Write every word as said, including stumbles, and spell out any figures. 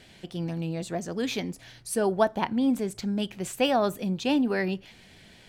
making their New Year's resolutions. So what that means is to make the sales in January,